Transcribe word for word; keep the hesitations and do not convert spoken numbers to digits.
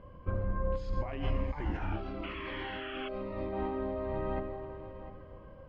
Zwei Eier.